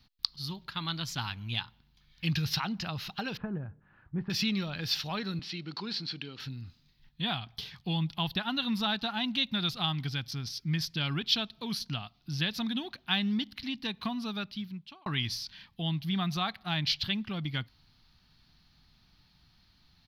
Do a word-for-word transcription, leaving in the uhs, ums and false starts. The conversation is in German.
So kann man das sagen, ja. Interessant auf alle Fälle. Mister Senior, es freut uns, Sie begrüßen zu dürfen. Ja, und auf der anderen Seite ein Gegner des Armengesetzes, Mister Richard Oastler. Seltsam genug, ein Mitglied der konservativen Tories und wie man sagt, ein strenggläubiger